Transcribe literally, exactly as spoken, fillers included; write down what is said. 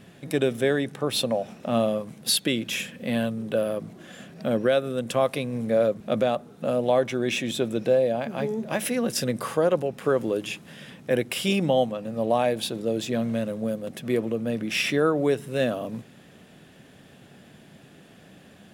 Get a very personal uh, speech, and uh, uh, rather than talking uh, about uh, larger issues of the day, I, mm-hmm. I, I feel it's an incredible privilege at a key moment in the lives of those young men and women to be able to maybe share with them